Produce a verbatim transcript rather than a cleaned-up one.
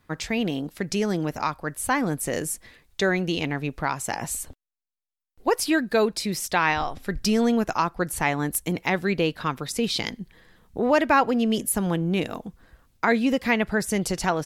or training for dealing with awkward silences during the interview process. What's your go-to style for dealing with awkward silence in everyday conversation? What about when you meet someone new? Are you the kind of person to tell a